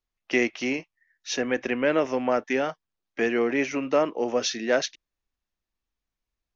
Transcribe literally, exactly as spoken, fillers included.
και εκεί, σε μετρημένα δωμάτια, περιορίζουνταν ο Βασιλιάς